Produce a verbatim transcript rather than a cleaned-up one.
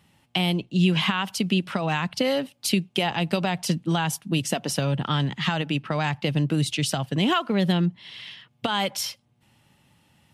And you have to be proactive to get, I go back to last week's episode on how to be proactive and boost yourself in the algorithm. But